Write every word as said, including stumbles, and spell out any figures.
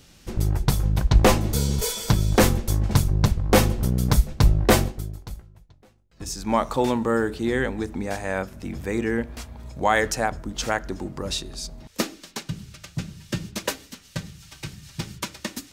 This is Mark Kohlenberg here, and with me I have the Vader Wiretap Retractable Brushes.